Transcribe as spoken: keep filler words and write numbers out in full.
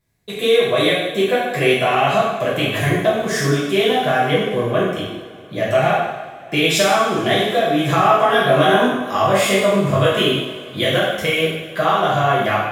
अनेके वैयक्तिकक्रेतारः प्रतिघण्टं शुल्केन कार्यं कुर्वन्ति, यतः तेषां नैकविधापणगमनम् आवश्यकं भवति, यदर्थे कालः याप्यते।